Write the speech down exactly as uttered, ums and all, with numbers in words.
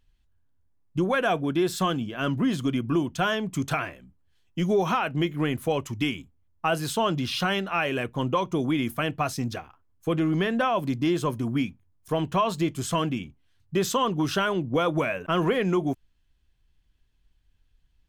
The weather go dey sunny and breeze go dey blow time to time. E go hard make rain fall today as the sun dey shine eye like conductor wey dey find passenger. For the remainder of the days of the week, from Thursday to Sunday, the sun go shine well well and rain no go